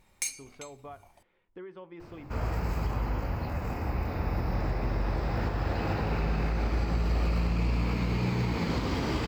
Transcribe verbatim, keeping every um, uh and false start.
still sell, but there is obviously